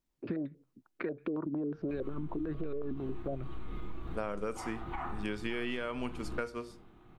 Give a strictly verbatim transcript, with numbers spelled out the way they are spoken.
Qué, qué turbio eso de un colegio de mexicanos. La verdad sí, yo sí veía muchos casos